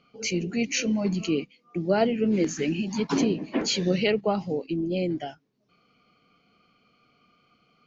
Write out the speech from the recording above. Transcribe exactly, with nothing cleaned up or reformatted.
uruti rw'icumu rye rwari rumeze nk'igiti kiboherwaho imyenda